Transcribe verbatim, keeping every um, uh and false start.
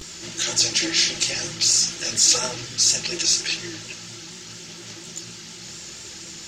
concentration camps, and some simply disappeared.